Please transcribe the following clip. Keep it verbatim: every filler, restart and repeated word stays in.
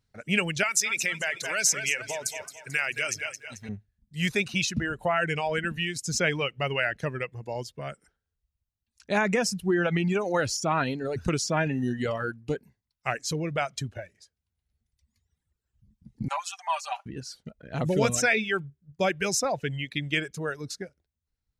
You know, when John Cena came back to wrestling, he had a bald spot, and now he doesn't. Mm-hmm. Do you think he should be required in all interviews to say, look, by the way, I covered up my bald spot? Yeah, I guess it's weird. I mean, you don't wear a sign or like put a sign in your yard, but. All right, so what about toupees? Those are the most obvious. But let's like. say you're like Bill Self and you can get it to where it looks good.